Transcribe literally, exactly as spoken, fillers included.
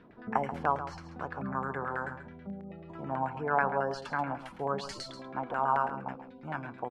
I felt like a murderer. You know, here I was trying to force my dog, my, you know, my